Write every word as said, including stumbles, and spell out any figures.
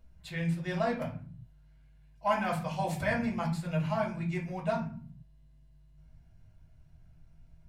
turn for their labour. I know if the whole family mucks in at home, we get more done.